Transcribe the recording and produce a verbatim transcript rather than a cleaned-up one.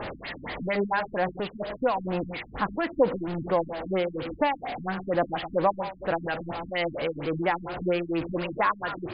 delle altre associazioni. A questo punto eh, c'è anche da parte vostra, da parte eh, degli altri dei comitati